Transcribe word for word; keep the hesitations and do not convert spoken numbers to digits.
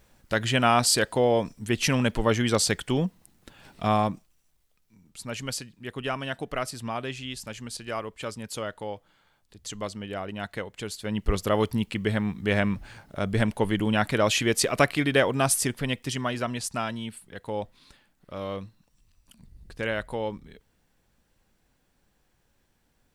takže nás jako většinou nepovažují za sektu. A snažíme se, jako děláme nějakou práci s mládeží, snažíme se dělat občas něco jako, teď třeba jsme dělali nějaké občerstvení pro zdravotníky během, během, během covidu, nějaké další věci. A taky lidé od nás z církve, někteří mají zaměstnání, jako, které jako